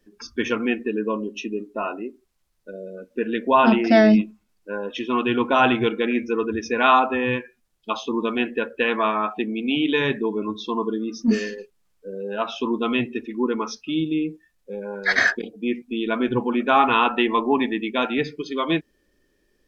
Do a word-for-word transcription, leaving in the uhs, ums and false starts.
specialmente le donne occidentali, eh, per le quali okay. eh, ci sono dei locali che organizzano delle serate assolutamente a tema femminile, dove non sono previste eh, assolutamente figure maschili. Eh, per dirti, la metropolitana ha dei vagoni dedicati esclusivamente